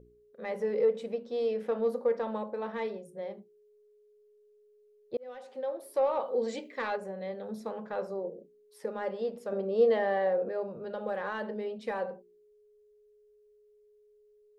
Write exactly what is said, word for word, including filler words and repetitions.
Mas eu, eu tive que, o famoso cortar o mal pela raiz, né? E eu acho que não só os de casa, né? Não só no caso, seu marido, sua menina, meu, meu namorado, meu enteado.